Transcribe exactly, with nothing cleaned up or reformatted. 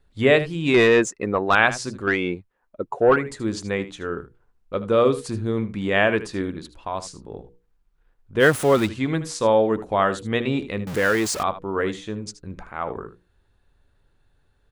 Yet he is, in the last degree, according to his nature, of those to whom beatitude is possible. Therefore, the human soul requires many and various operations and power.